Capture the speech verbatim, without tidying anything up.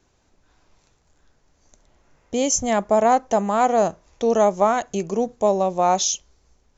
песня аппарат тамара турава и группа лаваш